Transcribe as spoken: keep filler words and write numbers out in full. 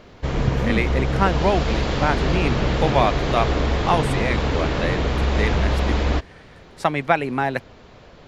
Eli, eli Kyle Rogley pääsi niin kovaa tota, Aussi-enkkua, että ei, ei ilmeisesti Sami Välimäelle